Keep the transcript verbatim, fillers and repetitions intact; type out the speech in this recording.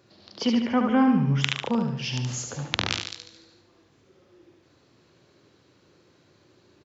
телепрограмма мужское женское